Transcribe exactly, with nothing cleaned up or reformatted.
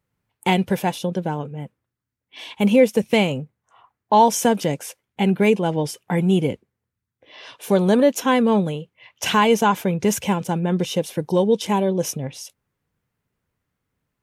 and professional development. And here's the thing, all subjects and grade levels are needed. For a limited time only, T I E is offering discounts on memberships for Global Chatter listeners.